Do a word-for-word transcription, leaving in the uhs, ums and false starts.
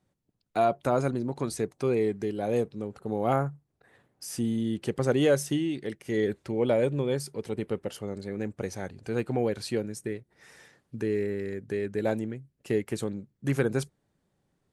adaptadas al mismo concepto de, de la Death Note, como va, si, ¿qué pasaría si el que tuvo la Death Note es otro tipo de persona, no sé, un empresario? Entonces hay como versiones de, de, de- del anime que, que son diferentes